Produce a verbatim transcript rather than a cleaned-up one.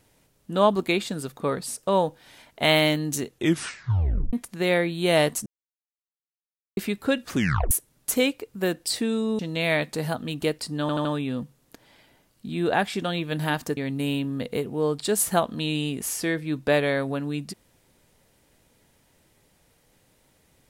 No obligations, of course. Oh, and if you aren't there yet, if you could please take the two questionnaire to help me get to know you. You actually don't even have to your name. It will just help me serve you better when we do.